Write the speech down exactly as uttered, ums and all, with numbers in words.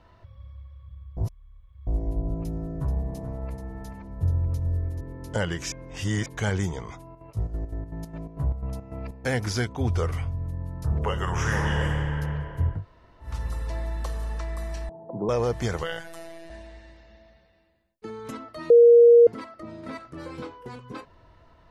Алексей Калинин. Экзекутор. Погружение. Глава первая.